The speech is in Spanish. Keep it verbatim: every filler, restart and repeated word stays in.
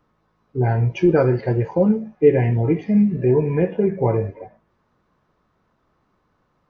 La anchura del callejón era en origen de un metro y cuarenta.